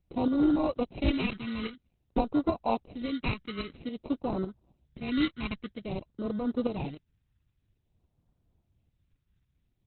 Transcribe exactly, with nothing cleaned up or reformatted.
കലയിലെ ലക്ഷ്യമാർഗങ്ങളിൽ പ്രകൃത oxygen ടാങ്കുകൾ സൂക്ഷിക്കാനും ഖനി നടത്തിപ്പുകാർ നിർബന്ധിതരാണ്.